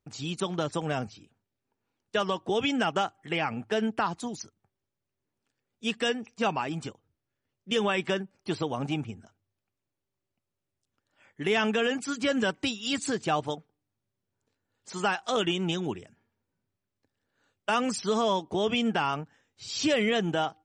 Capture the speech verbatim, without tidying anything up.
集中的重量级，叫做国民党的两根大柱子，一根叫马英九，另外一根就是王金平了。两个人之间的第一次交锋是在二零零五年，当时候国民党现任的